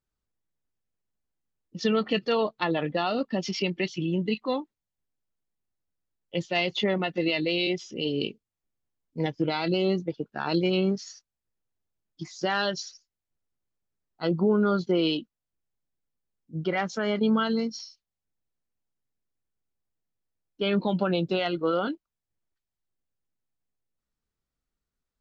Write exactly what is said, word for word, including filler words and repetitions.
Es un objeto alargado, casi siempre cilíndrico. Está hecho de materiales eh, naturales, vegetales, quizás algunos de grasa de animales. Tiene un componente de algodón.